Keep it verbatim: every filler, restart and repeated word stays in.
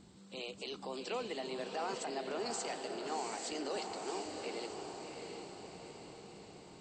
eh, el control de la libertad avanza en la provincia terminó haciendo esto, ¿no? El,